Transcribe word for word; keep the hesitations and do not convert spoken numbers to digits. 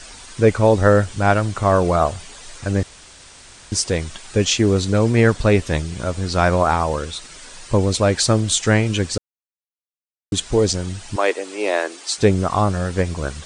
They called her Madame Carwell, and they instinct that she was no mere plaything of his idle hours, but was like some strange exotic whose poison might in the end sting the honour of England.